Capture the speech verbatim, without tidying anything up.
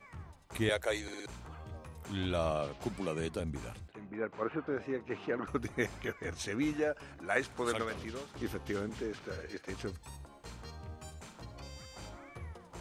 Que ha caído la cúpula de ETA en Vidar. En Vidar, por eso te decía que, que algo tiene que ver. Sevilla, la Expo del noventa y dos, y efectivamente este, este hecho